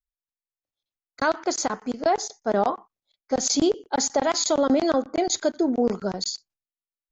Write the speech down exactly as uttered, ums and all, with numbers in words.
Cal que sàpigues, però, que ací estaràs solament el temps que tu vulgues.